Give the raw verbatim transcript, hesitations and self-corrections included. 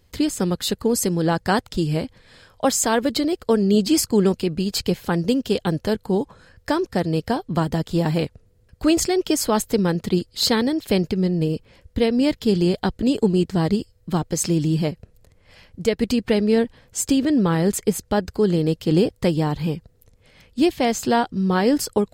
प्रिय समकक्षकों से मुलाकात की है और सार्वजनिक और निजी स्कूलों के बीच के फंडिंग के अंतर को कम करने का वादा किया है। क्वींसलैंड के स्वास्थ्य मंत्री शैनन फेंटिमन ने प्रीमियर के लिए अपनी उम्मीदवारी वापस ले ली है। डेप्यूटी प्रीमियर स्टीवन माइल्स इस पद को लेने के लिए तैयार हैं। ये फैसला माइल्स और